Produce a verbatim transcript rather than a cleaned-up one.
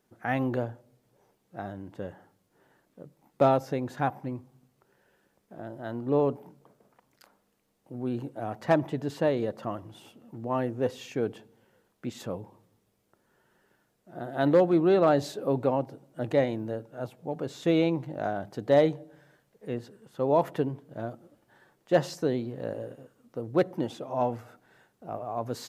anger and uh, bad things happening. And, and Lord, we are tempted to say at times why this should be so. Uh, and Lord, we realize, oh God, again, that as what we're seeing uh, today is so often uh, just the uh, the witness of uh, of a